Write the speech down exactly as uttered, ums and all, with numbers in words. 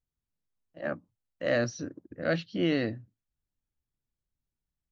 É, é, eu acho que